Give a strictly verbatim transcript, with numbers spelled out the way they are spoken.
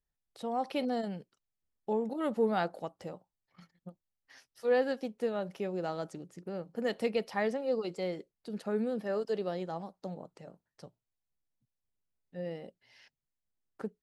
정확히는 얼굴을 보면 알 것 같아요. 브래드 피트만 기억이 나가지고 지금. 근데 되게 잘생기고 이제 좀 젊은 배우들이 많이 남았던 것 같아요. 그쵸? 네. 그